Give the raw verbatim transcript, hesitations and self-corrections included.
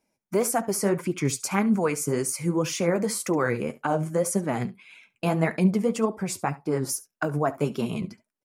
This episode features ten voices who will share the story of this event and their individual perspectives of what they gained.